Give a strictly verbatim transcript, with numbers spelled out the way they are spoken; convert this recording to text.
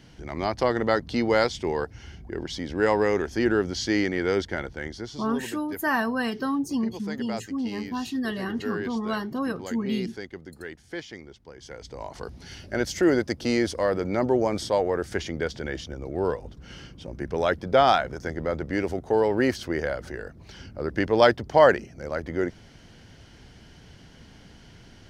And I'm not talking about Key West or the Overseas Railroad or Theater of the Sea, any of those kind of things. This is a little bit different. 王叔在为东晋平定初年发生的两场动乱都有助力。Like me think of the great fishing this place has to offer. And it's true that the Keys are the number one saltwater fishing destination in the world. Some people like to dive. They think about the beautiful coral reefs we have here. Other people like to party. They like to go to